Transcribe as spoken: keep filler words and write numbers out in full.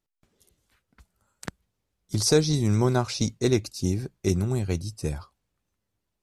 Il s'agit d'une monarchie élective et non héréditaire.